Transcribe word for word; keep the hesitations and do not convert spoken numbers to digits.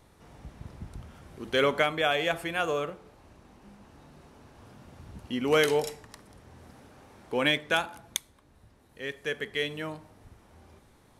Usted lo cambia ahí a afinador y luego conecta este pequeño